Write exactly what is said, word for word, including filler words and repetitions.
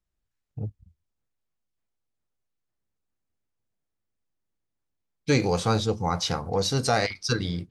对，我算是华侨，我是在这里